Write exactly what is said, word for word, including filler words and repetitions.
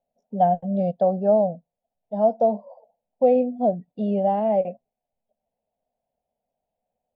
男女都用，然后都会很依赖。